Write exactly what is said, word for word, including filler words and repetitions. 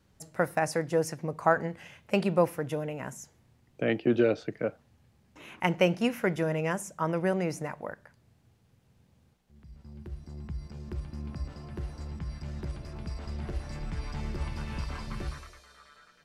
Professor Joseph McCartin, thank you both for joining us. Thank you, Jessica. And thank you for joining us on the Real News Network.